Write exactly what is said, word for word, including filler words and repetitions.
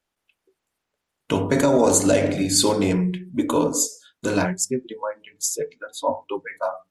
Topeka was likely so named because the landscape reminded settlers of Topeka.